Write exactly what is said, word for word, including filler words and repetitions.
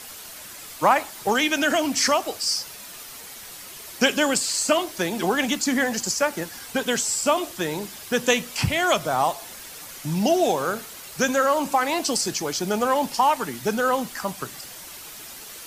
right? Or even their own troubles. There, there was something that we're going to get to here in just a second, that there's something that they care about more than their own financial situation, than their own poverty, than their own comfort.